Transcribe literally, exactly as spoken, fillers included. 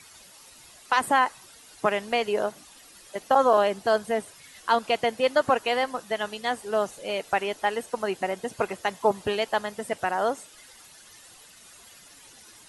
pasa por en medio de todo. Entonces, aunque te entiendo por qué de, denominas los eh, parietales como diferentes, porque están completamente separados,